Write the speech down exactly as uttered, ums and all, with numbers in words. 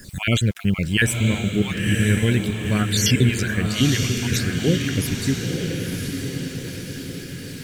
Важно понимать, я снимал год, и мои ролики вообще не заходили. Вот прошлый год я посвятил